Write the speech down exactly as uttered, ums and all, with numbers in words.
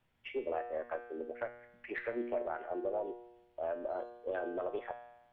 شغله قسم المشاكل في خريطة عن ضمان ملابيها